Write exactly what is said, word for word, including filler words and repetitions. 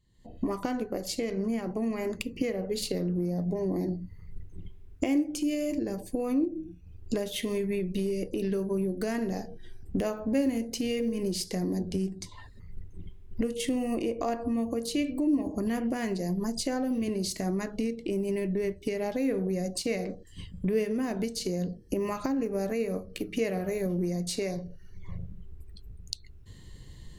mwaka alip acel mia abongwen ki pyera abicel wiye abongwen. En tye lapwony lacung i wi biye i lobo Uganda dok bene tye minista madit. Lucung i ot moko cik gumoko Nabanja macalo minista madit i nino dwe pyera aryo wiye acel dwe me abicel i mwaka alip aryo ki pyera aryo wiye acel.